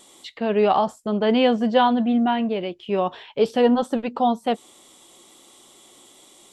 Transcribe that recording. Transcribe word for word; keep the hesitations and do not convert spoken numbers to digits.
çıkarıyor aslında. Ne yazacağını bilmen gerekiyor. E işte nasıl bir konsept